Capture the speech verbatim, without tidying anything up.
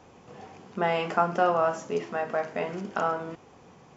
my encounter was with my boyfriend um